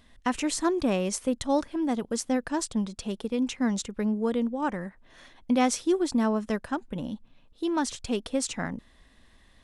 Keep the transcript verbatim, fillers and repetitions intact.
After some days, they told him that it was their custom to take it in turns to bring wood and water, and as he was now of their company, he must take his turn.